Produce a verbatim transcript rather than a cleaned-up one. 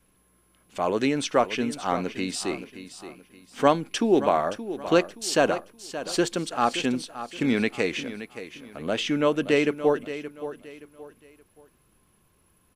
Follow the instructions on the P C. From Toolbar, click Setup, Systems Options, Communication. Unless you know the data port,